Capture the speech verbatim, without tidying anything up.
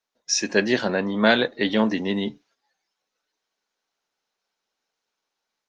C'est-à-dire un animal ayant des nénés.